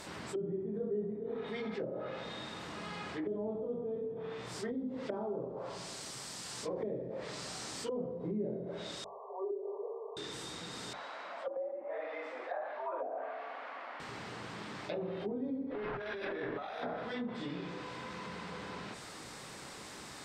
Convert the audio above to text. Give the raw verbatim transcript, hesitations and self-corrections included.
So this is a basically quencher. You can also say quench tower. Okay. So here. And cooling is by quenching